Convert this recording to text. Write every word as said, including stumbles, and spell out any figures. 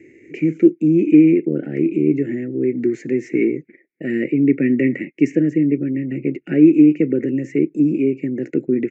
ठीक है, तो ई ए और आई ए जो हैं वो एक दूसरे से इंडिपेंडेंट है। किस तरह से इंडिपेंडेंट है कि आई ए के बदलने से ई ए के अंदर तो कोई